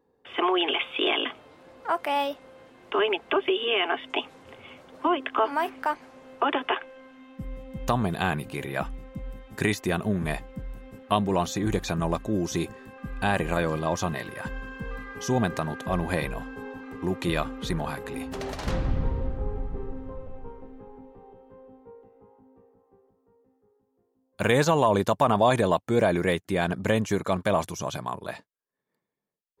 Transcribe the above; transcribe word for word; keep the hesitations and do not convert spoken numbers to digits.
Se muille siellä. Okei. Okay. Toimit tosi hienosti. Voitko? Moikka. Odota. Tammen äänikirja. Christian Unge. Ambulanssi yhdeksän nolla kuusi. Äärirajoilla osa neljä. Suomentanut Anu Heino. Lukija Simo Häkli. Reesalla oli tapana vaihdella pyöräilyreittiään Brentjyrkan pelastusasemalle.